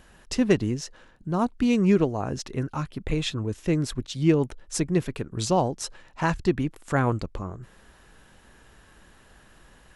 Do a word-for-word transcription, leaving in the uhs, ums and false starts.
activities not being utilized in occupation with things which yield significant results have to be frowned upon.